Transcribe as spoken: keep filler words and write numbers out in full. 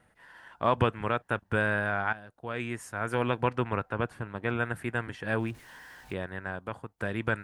اقبض مرتب آه، ع- كويس. عايز اقول لك برضو المرتبات في المجال اللي انا فيه ده مش قوي، يعني انا باخد تقريبا